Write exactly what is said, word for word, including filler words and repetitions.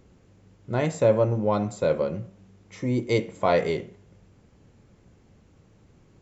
nine seven one seven three eight five eight